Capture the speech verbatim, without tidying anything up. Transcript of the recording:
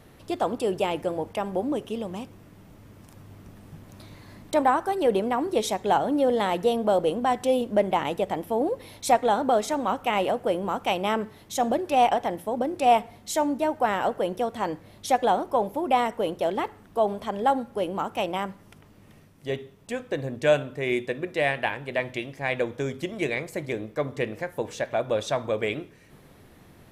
với tổng chiều dài gần một trăm bốn mươi ki lô mét. Trong đó có nhiều điểm nóng về sạt lở như là ven bờ biển Ba Tri, Bình Đại và Thạnh Phú, sạt lở bờ sông Mỏ Cày ở huyện Mỏ Cày Nam, sông Bến Tre ở thành phố Bến Tre, sông Giao Quà ở huyện Châu Thành, sạt lở cồn Phú Đa, huyện Chợ Lách, cồn Thành Long, huyện Mỏ Cày Nam. Về trước tình hình trên, thì tỉnh Bến Tre đã và đang triển khai đầu tư chín dự án xây dựng công trình khắc phục sạt lở bờ sông bờ biển.